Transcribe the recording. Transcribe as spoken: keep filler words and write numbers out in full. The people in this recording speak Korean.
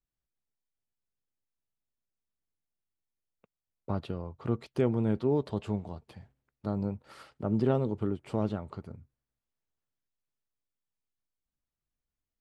맞아. 그렇기 때문에도 더 좋은 것 같아. 나는 남들이 하는 거 별로 좋아하지 않거든.